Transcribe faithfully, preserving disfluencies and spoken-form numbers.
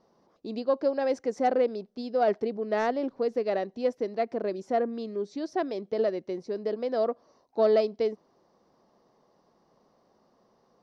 Indicó que una vez que sea remitido al tribunal, el juez de garantías tendrá que revisar minuciosamente la detención del menor con la intención